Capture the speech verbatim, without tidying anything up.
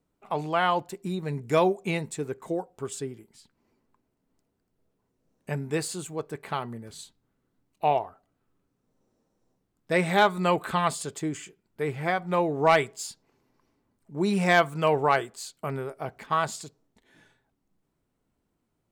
allowed to even go into the court proceedings. And this is what the communists are. They have no constitution. They have no rights. We have no rights under a consti-